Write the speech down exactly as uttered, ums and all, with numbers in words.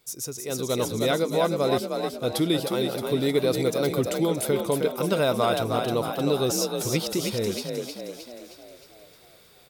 Es ist jetzt eher sogar noch mehr geworden, weil ich natürlich ein, ein Kollege, der aus einem ganz anderen Kulturumfeld kommt, der andere Erwartungen hat und auch anderes für richtig hält.